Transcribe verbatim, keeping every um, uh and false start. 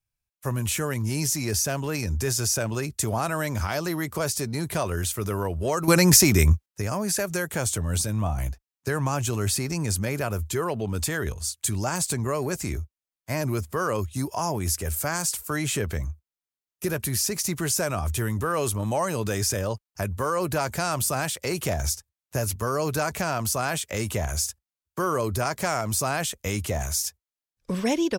From ensuring easy assembly and disassembly to honoring highly requested new colors for their award-winning seating, they always have their customers in mind. Their modular seating is made out of durable materials to last and grow with you. And with Burrow, you always get fast, free shipping. Get up to sixty percent off during Burrow's Memorial Day sale at burrow.com slash ACAST. That's burrow.com slash ACAST. burrow.com slash ACAST. Ready to